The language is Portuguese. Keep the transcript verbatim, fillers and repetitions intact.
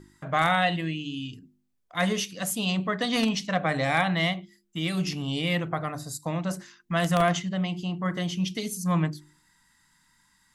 trabalho e a gente, assim, é importante a gente trabalhar, né? Ter o dinheiro, pagar nossas contas, mas eu acho também que é importante a gente ter esses momentos